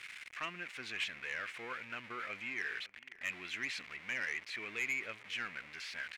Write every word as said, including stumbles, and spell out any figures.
prominent physician there for a number of years, and was recently married to a lady of German descent.